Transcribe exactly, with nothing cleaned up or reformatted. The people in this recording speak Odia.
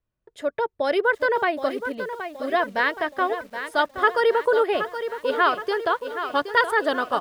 ଛୋଟ ପରିବର୍ତ୍ତନ ପାଇଁ କହିଥିଲି, ପୁରା ବ୍ୟାଙ୍କ ଆକାଉଣ୍ଟ ସଫା କରିବାକୁ ନୁହେଁ। ଏହା ଅତ୍ୟନ୍ତ ହତାଶାଜନକ।